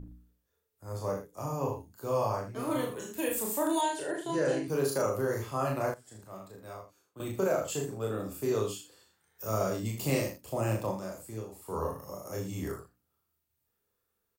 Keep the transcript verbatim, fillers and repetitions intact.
I was like, oh, God. You know, oh, put it for fertilizer or something? Yeah, you put it, it's got a very high nitrogen content. Now, when you put out chicken litter in the fields, uh, you can't plant on that field for a, a year.